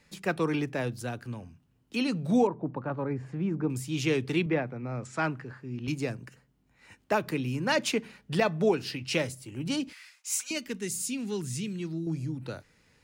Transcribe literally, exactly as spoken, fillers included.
которые летают за окном. Или горку, по которой с визгом съезжают ребята на санках и ледянках. Так или иначе, для большей части людей снег – это символ зимнего уюта.